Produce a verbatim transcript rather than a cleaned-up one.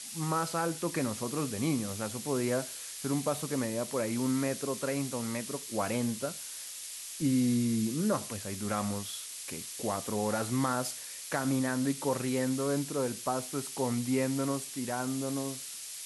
más alto que nosotros de niños. O sea, eso podría ser un paso que medía por ahí un metro treinta, un metro cuarenta. Y no, pues ahí duramos que cuatro horas más caminando y corriendo dentro del pasto, escondiéndonos, tirándonos.